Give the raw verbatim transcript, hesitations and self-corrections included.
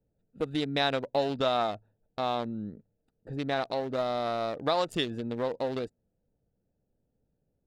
of the amount of older, um, because the amount of older relatives and the older